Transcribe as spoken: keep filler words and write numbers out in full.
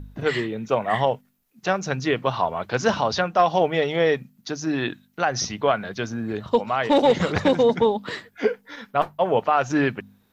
特别严重，然后这样成绩也不好嘛。可是好像到后面，因为就是烂习惯了，就是我妈也没有然后我爸是比